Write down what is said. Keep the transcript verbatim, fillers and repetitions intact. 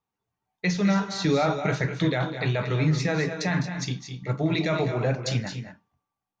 Es una ciudad-prefectura en la provincia de Shanxi, República Popular China.